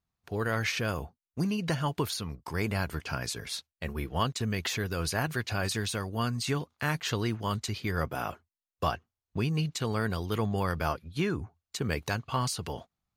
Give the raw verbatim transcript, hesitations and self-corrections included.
support our show, we need the help of some great advertisers, and we want to make sure those advertisers are ones you'll actually want to hear about. But we need to learn a little more about you to make that possible.